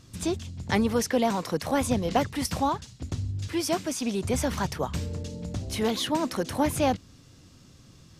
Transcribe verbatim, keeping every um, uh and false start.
Un niveau scolaire entre troisième et bac plus trois? Plusieurs possibilités s'offrent à toi. Tu as le choix entre trois C A P